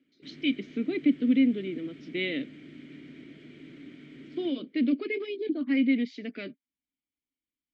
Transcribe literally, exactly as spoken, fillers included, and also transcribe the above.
シティってすごいペットフレンドリーな街で、そう、で、どこでも犬が入れるし、だから